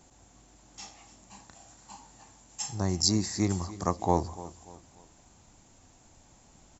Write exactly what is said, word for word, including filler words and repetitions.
найди фильм прокол